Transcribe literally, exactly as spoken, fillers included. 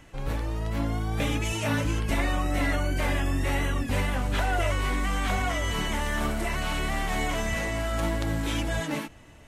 Baby, are you down, down, down, down, down, down, down, down, even if